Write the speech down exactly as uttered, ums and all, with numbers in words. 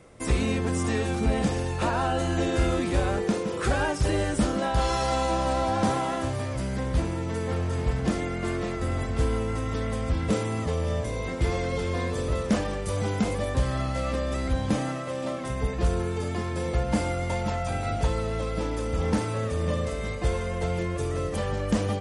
See but still cling. Hallelujah, Christ is alive.